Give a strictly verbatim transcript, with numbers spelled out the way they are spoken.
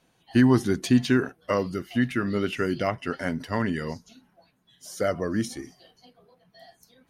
He was the teacher of the future military doctor Antonio Savarese.